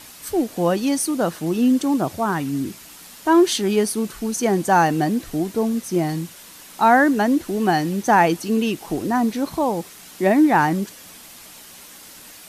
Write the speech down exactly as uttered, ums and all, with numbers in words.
复活耶稣的福音中的话语。当时耶稣出现在门徒中间，而门徒们在经历苦难之后，仍然